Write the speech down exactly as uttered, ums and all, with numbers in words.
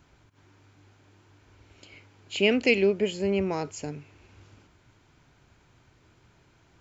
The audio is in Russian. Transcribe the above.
чем ты любишь заниматься